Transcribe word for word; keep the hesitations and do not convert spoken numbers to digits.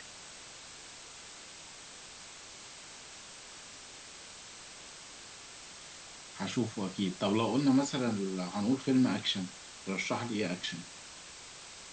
هشوفه اكيد. طب لو قلنا مثلا هنقول فيلم اكشن، رشح لي ايه اكشن؟